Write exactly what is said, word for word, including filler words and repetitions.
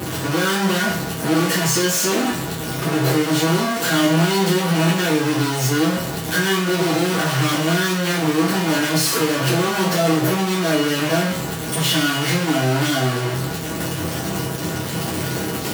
Rwanda muri Kasese Rukojo Kamwenge hamwe na Rubirizi kandi biri aha mwanya w'ubunyamanswa kilomita rukumi na rwenda nshanju na munani.